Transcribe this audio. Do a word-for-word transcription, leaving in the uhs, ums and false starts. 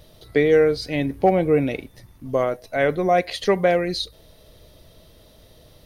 pears and pomegranate, but I would like strawberries